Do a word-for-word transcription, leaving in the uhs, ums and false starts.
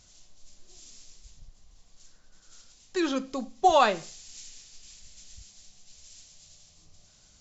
ты же тупой